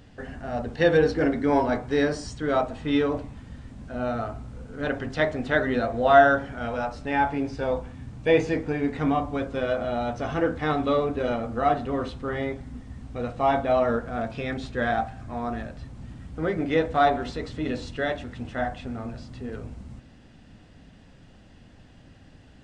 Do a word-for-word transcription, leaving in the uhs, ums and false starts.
Uh, the pivot is going to be going like this throughout the field. Uh, we got to protect the integrity of that wire uh, without snapping. So basically, we come up with a uh, it's a hundred pound load uh, garage door spring with a five dollar uh, cam strap on it, and we can get five or six feet of stretch or contraction on this too.